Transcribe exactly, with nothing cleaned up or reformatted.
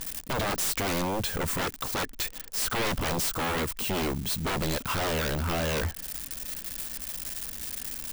and it strained, or for it clicked, score upon score of cubes, building it higher and higher.